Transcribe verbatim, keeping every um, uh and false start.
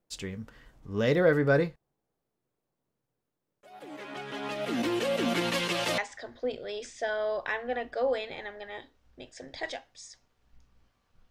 stream. Later, everybody. Yes, completely. So I'm gonna go in and I'm gonna make some touch-ups.